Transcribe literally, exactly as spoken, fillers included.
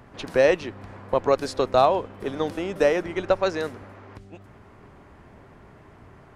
te pede uma prótese total, ele não tem ideia do que ele está fazendo.